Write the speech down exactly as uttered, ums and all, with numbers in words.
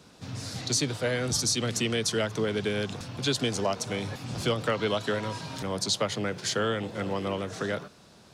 To see the fans, to see my teammates react the way they did, it just means a lot to me. I feel incredibly lucky right now. You know, it's a special night for sure, and, and one that I'll never forget.